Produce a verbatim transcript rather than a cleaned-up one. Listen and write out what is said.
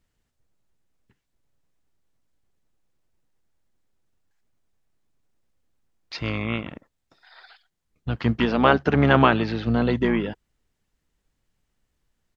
Sí, lo que empieza mal termina mal, eso es una ley de vida.